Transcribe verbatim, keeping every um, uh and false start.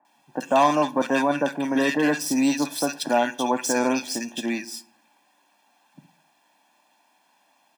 The town of Buddhavant accumulated a series of such grants over several centuries.